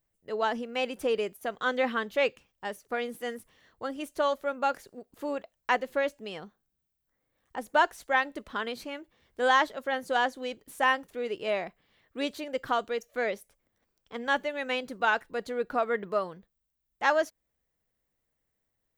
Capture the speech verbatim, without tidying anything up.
while he meditated some underhand trick, as for instance, when he stole from Buck's food at the first meal. As Buck sprang to punish him, the lash of Francois's whip sang through the air, reaching the culprit first, and nothing remained to Buck but to recover the bone. That was